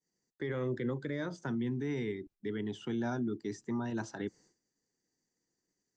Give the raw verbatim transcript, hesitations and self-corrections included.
Pero aunque no creas, también de, de Venezuela, lo que es tema de las arepas